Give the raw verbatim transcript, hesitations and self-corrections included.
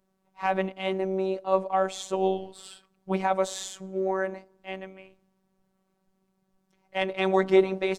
have an enemy of our souls. We have a sworn enemy. And, and we're getting basically